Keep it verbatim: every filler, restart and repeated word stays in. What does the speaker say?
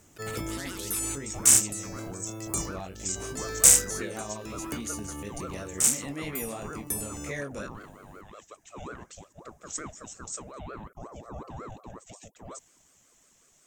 frankly, it's pretty confusing for a lot of people to see how all these pieces fit together. And maybe a lot of people don't care, but